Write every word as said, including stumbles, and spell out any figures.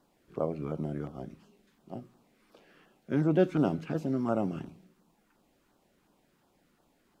Klaus Werner Johannis. Da? În județul Neamț, hai să numărăm ani.